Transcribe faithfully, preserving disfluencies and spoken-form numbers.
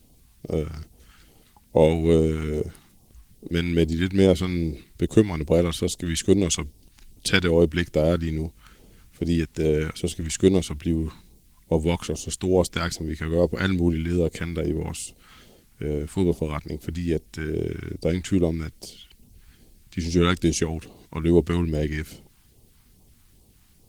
Øh, og, øh, men med de lidt mere sådan bekymrende briller, så skal vi skynde os at tage det øjeblik, der er lige nu. Fordi at, øh, så skal vi skynde os at blive og vokse så store og stærke, som vi kan gøre på alle mulige ledere og kanter i vores øh, fodboldforretning. Fordi at, øh, der er ingen tvivl om, at de synes jo ikke, det er sjovt at løbe og bøvle med A G F.